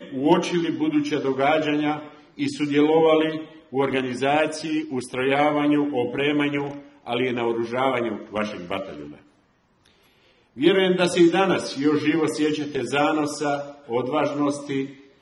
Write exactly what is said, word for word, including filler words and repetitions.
uočili buduća događanja i sudjelovali u organizaciji, ustrojavanju, opremanju, ali i naoružavanju vašeg bataljuna. Vjerujem da se i danas još živo sjećate zanosa, odvažnosti